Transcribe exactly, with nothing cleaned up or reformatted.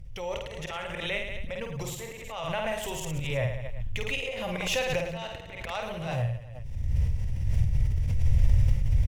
Store ਤੇ ਜਾਣ ਵੇਲੇ ਮੈਨੂੰ ਗੁੱਸੇ ਦੀ ਭਾਵਨਾ ਮਹਿਸੂਸ ਹੁੰਦੀ ਹੈ ਕਿਉਂਕਿ ਇਹ ਹਮੇਸ਼ਾ ਗੰਦਾ ਅਤੇ ਬੇਕਾਰ ਹੁੰਦਾ ਹੈ।